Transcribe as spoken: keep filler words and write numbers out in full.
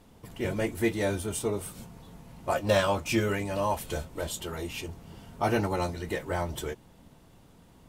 you know, make videos of sort of like now, during and after restoration. I don't know when I'm going to get round to it.